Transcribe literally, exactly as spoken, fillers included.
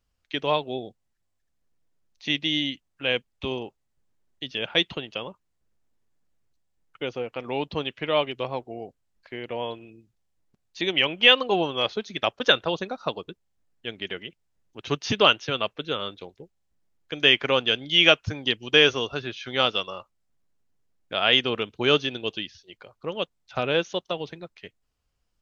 기도 하고, 지디 랩도 이제 하이톤이잖아? 그래서 약간 로우톤이 필요하기도 하고, 그런, 지금 연기하는 거 보면 나 솔직히 나쁘지 않다고 생각하거든? 연기력이. 뭐 좋지도 않지만 나쁘지 않은 정도? 근데 그런 연기 같은 게 무대에서 사실 중요하잖아. 그러니까 아이돌은 보여지는 것도 있으니까. 그런 거 잘했었다고 생각해.